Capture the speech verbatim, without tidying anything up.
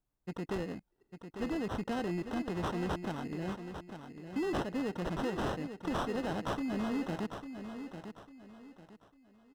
Vedeva eccitare ogni tanto queste mie spalle, non sapevo cosa fosse, questi ragazzi mi hanno aiutato